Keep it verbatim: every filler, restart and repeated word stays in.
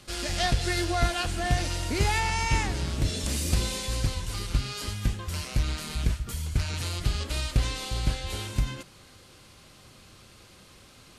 To every word I say, yeah.